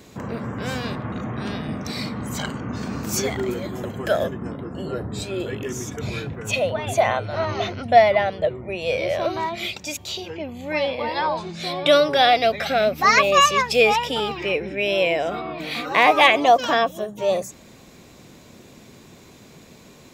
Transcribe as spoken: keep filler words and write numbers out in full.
Go, G's. Take time, but I'm the real. Just keep it real. Don't got no confidence, you just keep it real. I got no confidence.